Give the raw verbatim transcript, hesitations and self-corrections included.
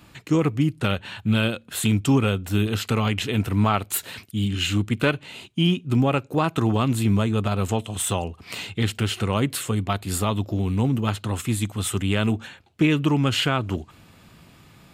que orbita na cintura de asteroides entre Marte e Júpiter e demora quatro anos e meio a dar a volta ao Sol. Este asteroide foi batizado com o nome do astrofísico açoriano Pedro Machado.